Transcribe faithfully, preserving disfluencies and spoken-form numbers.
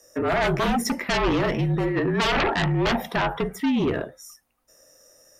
against a career in the law and left after three years.